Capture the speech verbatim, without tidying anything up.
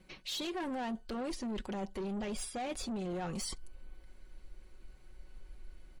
chegando a dois vírgula trinta e sete milhões.